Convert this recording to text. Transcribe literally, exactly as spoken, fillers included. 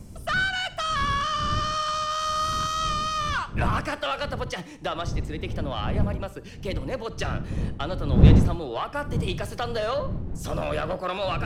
分かった分かった坊ちゃん、騙して連れてきたのは謝りますけどね坊ちゃん、あなたの親父さんも分かってて行かせたんだよ。その親心も分か